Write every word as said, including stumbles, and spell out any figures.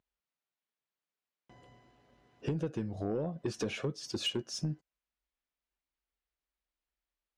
Hinter dem Rohr ist der Schutz des Schützen